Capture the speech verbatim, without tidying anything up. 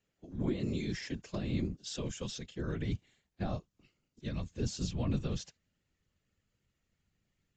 when you should claim Social Security. Now, you know, this is one of those